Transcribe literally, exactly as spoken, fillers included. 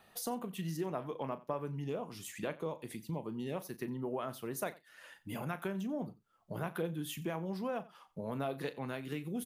Sans, comme tu disais, on n'a on a pas Von Miller, je suis d'accord, effectivement, Von Miller, c'était le numéro un sur les sacs, mais on a quand même du monde, on a quand même de super bons joueurs, on a, on a Greg Roos